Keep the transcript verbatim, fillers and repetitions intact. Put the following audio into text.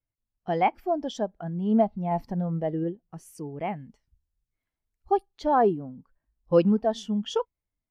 A legfontosabb a német nyelvtanon belül a szórend. Hogy csaljunk? Hogy mutassunk sok?